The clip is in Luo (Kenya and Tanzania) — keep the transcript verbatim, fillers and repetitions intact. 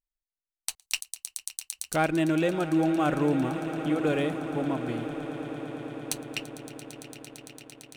Kar neno le maduong' mar Roma yudore Homa Bay.